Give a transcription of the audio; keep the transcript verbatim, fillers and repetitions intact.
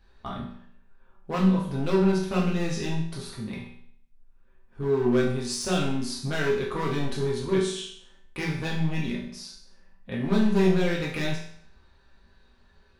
one of the noblest families in Tuscany, who, when his sons married according to his wish, gave them millions, and when they married against